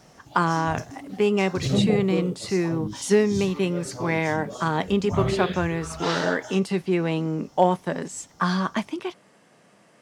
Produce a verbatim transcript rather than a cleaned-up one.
Uh, being able to tune into Zoom meetings where uh, indie bookshop owners were interviewing authors. Uh, I think it